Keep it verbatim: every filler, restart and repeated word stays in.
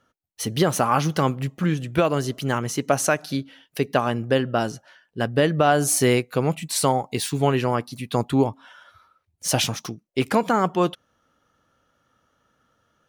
C'est bien, ça rajoute un, du plus, du beurre dans les épinards, mais c'est pas ça qui fait que tu auras une belle base. La belle base, c'est comment tu te sens et souvent les gens à qui tu t'entoures, ça change tout. Et quand tu as un pote